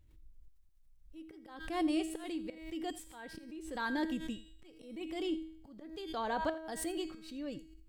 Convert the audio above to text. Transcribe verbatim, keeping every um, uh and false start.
इक गाह्कै ने साढ़ी व्यक्तिगत सफारशें दी सराह्ना कीती ते एह्दे करी कुदरती तौरा पर असें गी खुशी होई।